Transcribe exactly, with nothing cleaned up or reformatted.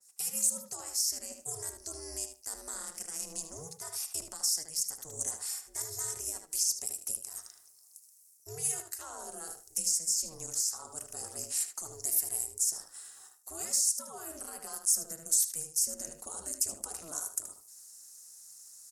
e risultò essere una donnetta magra e minuta e bassa di statura, dall'aria bispetica. «Mia cara», disse il signor Sowerberry con deferenza, «questo è il ragazzo dell'ospizio del quale ti ho parlato».